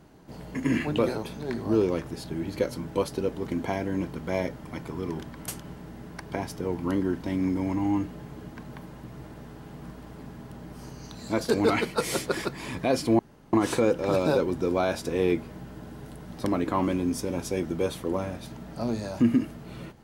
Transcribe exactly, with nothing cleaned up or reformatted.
Where'd you go? There you are. Really like this dude. He's got some busted up looking pattern at the back, like a little pastel ringer thing going on. That's the one I. That's the one I cut. Uh, that was the last egg. Somebody commented and said I saved the best for last. Oh yeah.